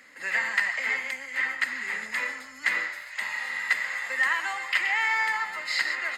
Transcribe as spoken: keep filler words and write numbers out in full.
that I am you. But I don't care for sugar.